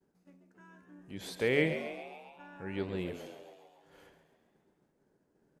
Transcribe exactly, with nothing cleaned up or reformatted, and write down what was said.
You stay or you leave.